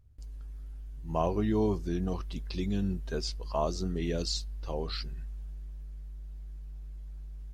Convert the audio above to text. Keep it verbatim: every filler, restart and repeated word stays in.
Mario will noch die Klingen des Rasenmähers tauschen.